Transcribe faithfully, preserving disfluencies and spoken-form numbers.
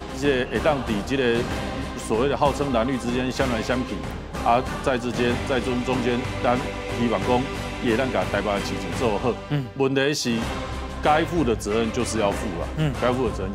这会当伫这个所谓的号称蓝绿之间相来相比，啊，在之间在中中间，咱希望讲也咱甲台湾的事情做好。嗯，问题是该负的责任就是要负了，嗯，该负的责任。